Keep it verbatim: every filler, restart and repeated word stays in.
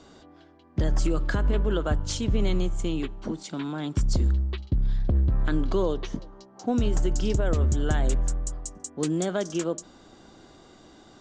that you are capable of achieving anything you put your mind to. And God, whom is the giver of life, will never give up